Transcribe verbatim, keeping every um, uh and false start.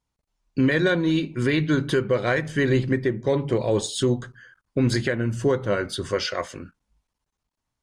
Melanie wedelte bereitwillig mit dem Kontoauszug, um sich einen Vorteil zu verschaffen.